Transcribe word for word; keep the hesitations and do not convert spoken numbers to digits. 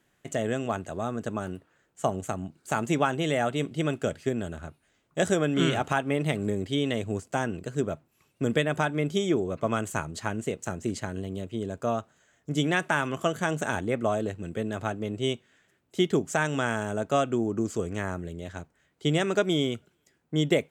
แน่ใจเรื่องวันแต่ว่ามันจะมันสอง สาม สาม สี่วันที่แล้วที่ที่มันเกิดขึ้นน่ะนะครับก็คือมันมีอพาร์ตเมนต์แห่งนึงที่ในฮูสตันก็คือแบบเหมือนเป็นอพาร์ตเมนต์ที่อยู่แบบประมาณสามชั้นเสียบ สามสี่ ชั้นอะไรเงี้ยพี่แล้วก็จริงๆหน้าตามันค่อนข้างสะอาดเรียบร้อยเลยเหมือนเป็นอพาร์ตเมนต์ที่ที่ถูกสร้างมาแล้วก็ดูดูสวยงามอะไรเงี้ยครับทีเนี้ยมันก็มีมีเด็ก